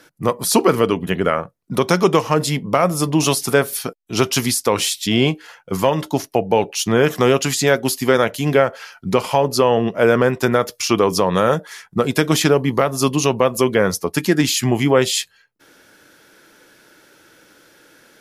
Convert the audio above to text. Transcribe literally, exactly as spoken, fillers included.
No super według mnie gra. Do tego dochodzi bardzo dużo stref rzeczywistości, wątków pobocznych, no i oczywiście jak u Stephena Kinga dochodzą elementy nadprzyrodzone, no i tego się robi bardzo dużo, bardzo gęsto. Ty kiedyś mówiłeś